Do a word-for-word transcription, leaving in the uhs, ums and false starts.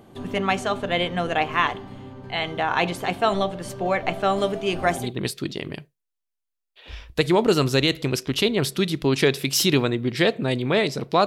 within myself that I didn't know that I had. And uh, I just, I fell in love with the sport. I fell in love with the aggressive... студиями. Таким образом, за редким исключением, студии получают фиксированный бюджет на аниме и зарплаты